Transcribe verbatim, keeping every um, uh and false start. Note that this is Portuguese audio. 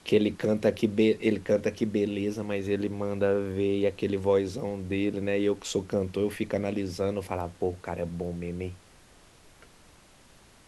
Que ele canta que be... ele canta que beleza, mas ele manda ver e aquele vozão dele, né? E eu que sou cantor, eu fico analisando, eu falo, pô, o cara é bom mesmo, hein?